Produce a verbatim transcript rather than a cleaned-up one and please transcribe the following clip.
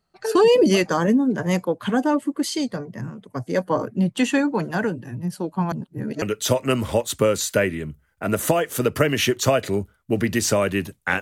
そういう意味で言うとあれなんだね。こう、体を拭くシートみたいなのとかって、やっぱ熱中症予防になるんだよね。そう考えると。And at Tottenham Hotspur Stadium. And the fight for the Premiership title will be decided at